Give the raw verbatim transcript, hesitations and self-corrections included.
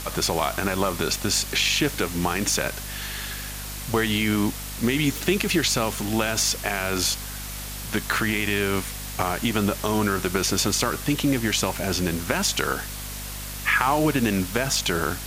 about this a lot, and I love this, this shift of mindset where you maybe think of yourself less as the creative, uh, even the owner of the business, and start thinking of yourself as an investor. How would an investor